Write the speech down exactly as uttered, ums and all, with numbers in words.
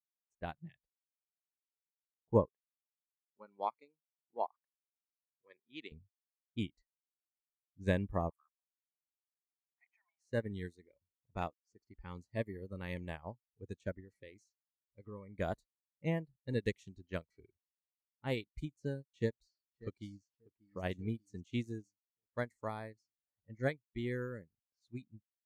dot net. Quote, when walking, walk. When eating, eat. Zen proverb. Picture me seven years ago, about sixty pounds heavier than I am now, with a chubbier face, a growing gut, and an addiction to junk food. I ate pizza, chips, cookies, fried meats and cheeses, French fries, and drank beer and sweetened